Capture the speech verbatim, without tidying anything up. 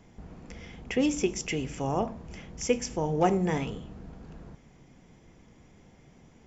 three six three four six four one nine.